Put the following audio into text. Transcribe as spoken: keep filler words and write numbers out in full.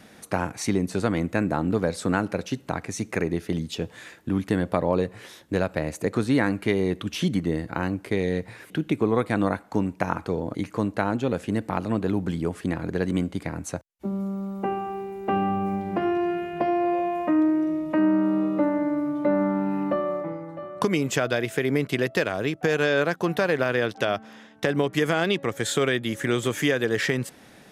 sta silenziosamente andando verso un'altra città che si crede felice, le ultime parole della peste. E così anche Tucidide, anche tutti coloro che hanno raccontato il contagio alla fine parlano dell'oblio finale, della dimenticanza. Comincia da riferimenti letterari per raccontare la realtà. Telmo Pievani, professore di filosofia delle scienze